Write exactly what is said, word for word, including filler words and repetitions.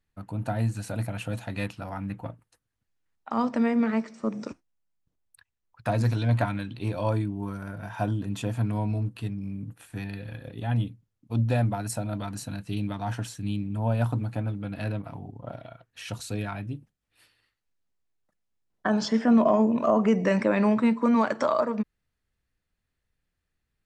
فكنت عايز أسألك على شوية حاجات لو عندك وقت. اه، تمام، معاك، اتفضل. كنت عايز أكلمك عن ال إيه آي، وهل أنت شايف إن هو ممكن في يعني قدام، بعد سنة، بعد سنتين، بعد عشر سنين، إن هو ياخد مكان البني آدم أو آه، الشخصية عادي؟ انا شايفه انه اه اه جدا كمان، وممكن يكون وقت اقرب.